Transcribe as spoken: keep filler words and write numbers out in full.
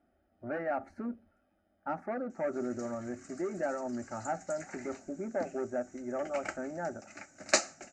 وی افزود افراد تازه به دوران رسیده‌ای در آمریکا هستند که به خوبی با قدرت ایران آشنایی ندارند.